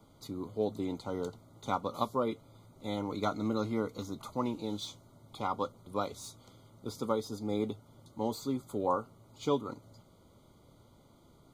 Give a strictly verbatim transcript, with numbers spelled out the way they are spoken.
to hold the entire tablet upright. And what you got in the middle here is a twenty inch tablet device. This device is made mostly for children.